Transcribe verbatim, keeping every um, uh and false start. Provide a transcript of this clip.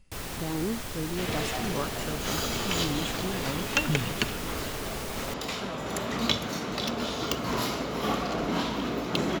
Then through the Augusta York